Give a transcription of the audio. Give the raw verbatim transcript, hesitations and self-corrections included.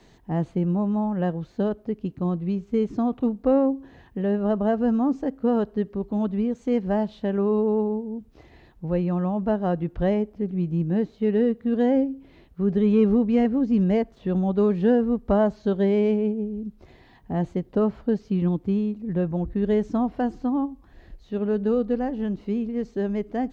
À ces moments, la roussette qui conduisait son troupeau leva bravement sa cotte pour conduire ses vaches à l'eau. Voyant l'embarras du prêtre, lui dit « Monsieur le curé, voudriez-vous bien vous y mettre, sur mon dos je vous passerai ?» À cette offre si gentille, le bon curé sans façon, sur le dos de la jeune fille se met